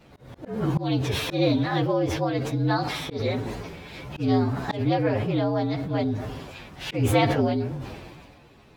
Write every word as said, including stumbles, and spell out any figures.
wanting to fit in. I've always wanted to not fit in. You know, I've never, you know, when, when, for example, when